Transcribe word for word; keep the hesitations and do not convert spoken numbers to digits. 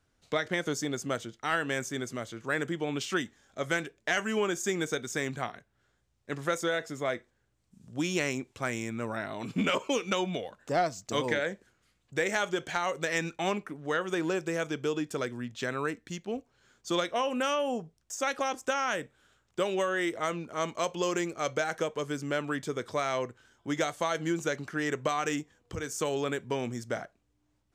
Black Panther's seen this message. Iron Man's seen this message. Random people on the street. Avenger. Everyone is seeing this at the same time. And Professor X is like, we ain't playing around no no more. That's dope. Okay? They have the power, and on wherever they live, they have the ability to like regenerate people. So like, oh no, Cyclops died. Don't worry, I'm I'm uploading a backup of his memory to the cloud. We got five mutants that can create a body, put his soul in it, boom, he's back.